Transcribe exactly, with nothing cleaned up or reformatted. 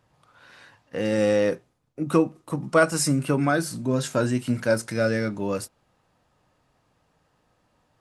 É, o que eu, que o prato assim, que eu mais gosto de fazer aqui em casa, que a galera gosta.